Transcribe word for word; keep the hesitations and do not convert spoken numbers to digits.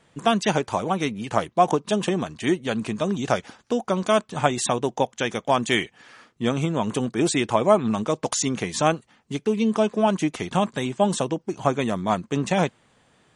唔單止係台灣嘅議題，包括爭取民主、人權等議題，都更加係受到國際嘅關注。楊憲宏仲表示，台灣唔能夠獨善其身，亦都應該關注其他地方受到迫害嘅人民，並且係